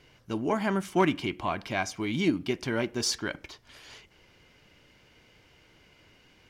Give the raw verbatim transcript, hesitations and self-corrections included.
the Warhammer forty K podcast where you get to write the script.